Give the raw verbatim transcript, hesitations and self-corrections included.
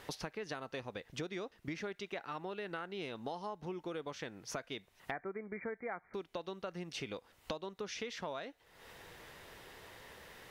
সংস্থাকে জানাতে হবে। যদিও বিষয়টিকে আমলে না নিয়ে মহা ভুল করে বসেন সাকিব। এতদিন বিষয়টি আকতুর তদন্তাধীন ছিল, তদন্ত শেষ হওয়ায়